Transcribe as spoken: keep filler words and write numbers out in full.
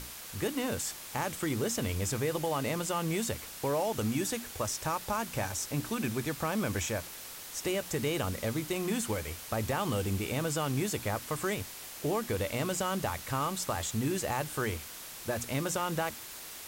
Good news. Ad-free listening is available on Amazon Music for all the music plus top podcasts included with your Prime membership. Stay up to date on everything newsworthy by downloading the Amazon Music app for free or go to amazon dot com slash news ad free. That's Amazon dot com.